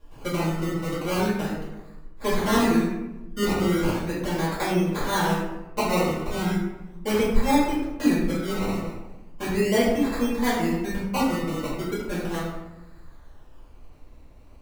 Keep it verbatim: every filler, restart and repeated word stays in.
Gedanken wurde geändert. Verstanden ist mit danach einen Kreis, aber es kann, der den Kreis ist viel verloren. Und die Leichtigkeit ist in Ordnung, was es ist.